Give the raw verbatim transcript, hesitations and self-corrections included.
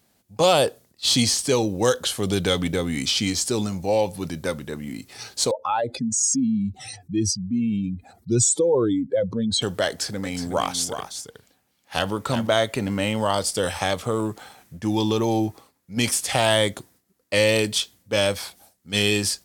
but she still works for the W W E. She is still involved with the W W E. So I can see this being the story that brings her back to the main, to the roster. main roster. Have her come have back in the main roster. Have her do a little mixed tag, Edge, Beth, Miz,